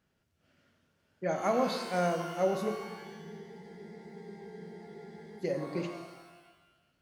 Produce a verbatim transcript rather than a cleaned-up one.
Yeah, I was um I was look yeah location